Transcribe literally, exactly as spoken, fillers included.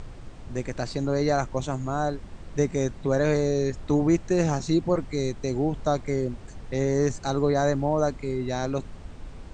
de que está haciendo ella las cosas mal, de que tú eres, tú vistes así porque te gusta, que es algo ya de moda, que ya los